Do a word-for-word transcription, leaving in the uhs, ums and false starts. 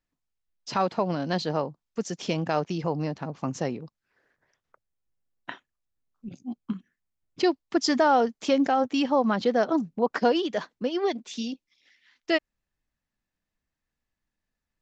超痛了，那时候不知天高地厚，没有涂防晒油，就不知道天高地厚嘛，觉得嗯我可以的，没问题。